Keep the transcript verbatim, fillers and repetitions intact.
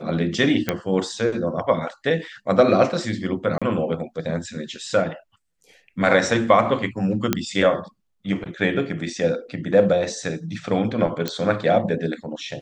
alleggerito forse da una parte, ma dall'altra si svilupperanno nuove competenze necessarie. Ma resta il fatto che comunque vi sia, io credo che vi sia, che vi debba essere di fronte una persona che abbia delle conoscenze